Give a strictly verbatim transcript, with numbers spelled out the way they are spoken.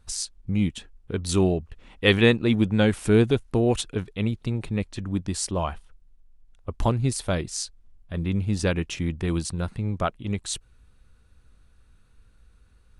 mute, absorbed, evidently with no further thought of anything connected with this life. Upon his face and in his attitude there was nothing but inexpressible